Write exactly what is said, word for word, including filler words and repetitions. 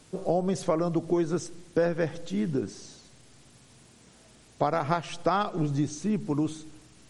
homens falando coisas pervertidas, para arrastar os discípulos